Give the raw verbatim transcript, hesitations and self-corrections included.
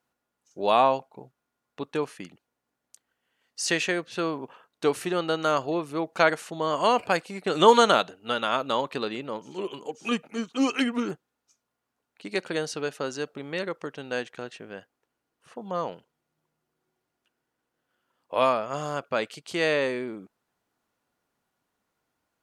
o álcool, pro teu filho. Você chega pro seu teu filho andando na rua, vê o cara fumando. Ó, oh, pai, que que é? Não, não é nada. Não é nada, não, aquilo ali, não. O que que a criança vai fazer a primeira oportunidade que ela tiver? Fumar um. Ó, ah, pai, que que é...